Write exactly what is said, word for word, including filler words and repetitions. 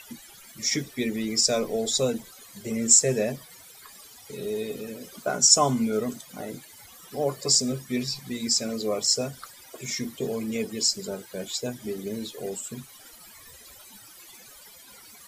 düşük bir bilgisayar olsa denilse de e, ben sanmıyorum. Yani orta sınıf bir bilgisayarınız varsa düşükte oynayabilirsiniz arkadaşlar. Bilginiz olsun.